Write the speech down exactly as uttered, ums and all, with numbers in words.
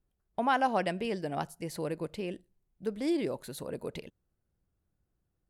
Om alla har den bilden av att det är så det går till, då blir det ju också så det går till.